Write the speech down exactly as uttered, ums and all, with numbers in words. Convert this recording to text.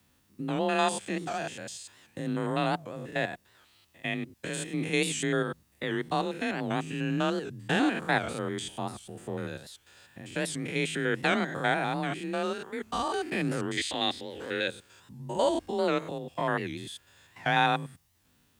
no one else can touch us in the run-up of that. And just in case you're a Republican, I want you to know that Democrats are responsible for this. And just in case you're a Democrat, I want you to know that Republicans are responsible for this. Both political parties have